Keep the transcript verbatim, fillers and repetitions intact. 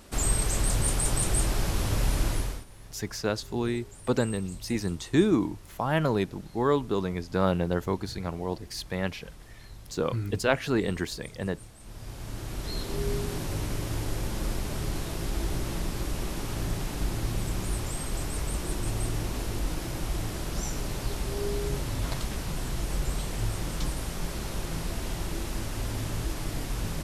successfully. But then in season two, finally the world building is done and they're focusing on world expansion. So mm. it's actually interesting, and it